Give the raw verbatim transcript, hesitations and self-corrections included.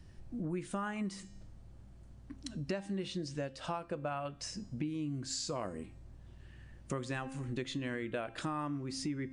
We find definitions that talk about being sorry. For example, from dictionary dot com, we see